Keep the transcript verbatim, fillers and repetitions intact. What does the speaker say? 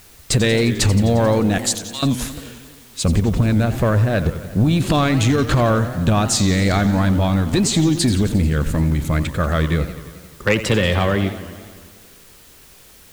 Today, tomorrow, next month. Some people plan that far ahead. we find your car dot c a. I'm Ryan Bonner. Vince Uluzzi is with me here from We Find Your Car. How are you doing? Great today. How are you?